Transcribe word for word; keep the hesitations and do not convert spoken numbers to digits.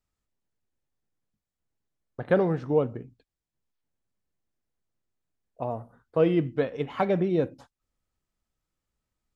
مكانه مش جوه البيت. اه طيب الحاجة ديت